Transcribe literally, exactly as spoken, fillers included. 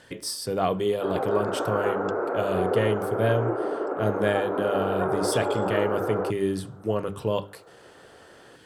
So that'll be at like a lunchtime uh, game for them. And then uh, the second game, I think, is one o'clock